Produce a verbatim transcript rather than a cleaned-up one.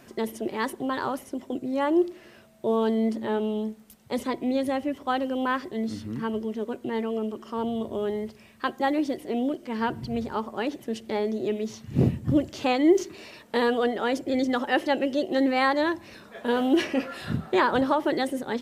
das zum ersten Mal auszuprobieren. Und ähm, es hat mir sehr viel Freude gemacht und ich mhm. habe gute Rückmeldungen bekommen und habe dadurch jetzt den Mut gehabt, mich auch euch zu stellen, die ihr mich gut kennt ähm, und euch, denen ich noch öfter begegnen werde. Ähm, ja, und hoffe, dass es euch